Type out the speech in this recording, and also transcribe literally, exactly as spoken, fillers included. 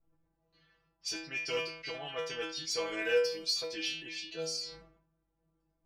Cette méthode, purement mathématique, s'est révélée être une stratégie efficace.